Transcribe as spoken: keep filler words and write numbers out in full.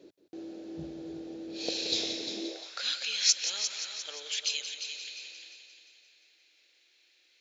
Как я стал русским?